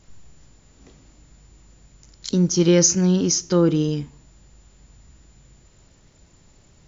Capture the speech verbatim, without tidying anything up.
интересные истории